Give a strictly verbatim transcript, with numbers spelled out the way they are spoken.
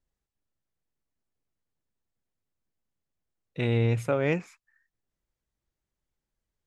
Eh, eso es